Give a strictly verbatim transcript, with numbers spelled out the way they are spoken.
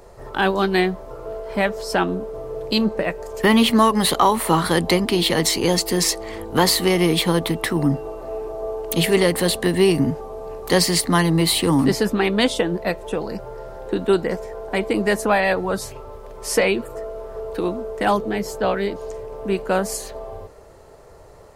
I wanna have some impact. Wenn ich morgens aufwache, denke ich als erstes, was werde ich heute tun? Ich will etwas bewegen. Das ist meine Mission. This is my mission, actually, to do that. I think that's why I was saved, to tell my story, because